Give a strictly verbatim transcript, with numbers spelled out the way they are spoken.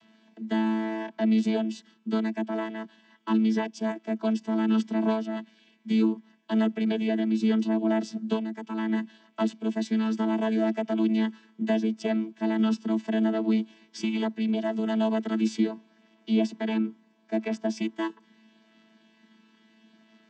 d'emissions d'Ona Catalana, el missatge que consta a la nostra rosa diu: en el primer dia d'emissions regulars d'Ona Catalana, els professionals de la Ràdio de Catalunya desitgem que la nostra ofrena d'avui sigui la primera d'una nova tradició i esperem que aquesta cita